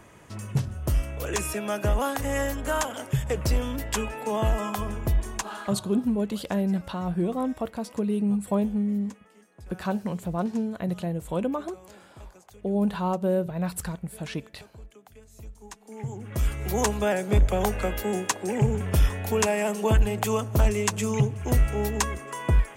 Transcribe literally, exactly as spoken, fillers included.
Aus Gründen wollte ich ein paar Hörern, Podcast-Kollegen, Freunden, Bekannten und Verwandten eine kleine Freude machen und habe Weihnachtskarten verschickt.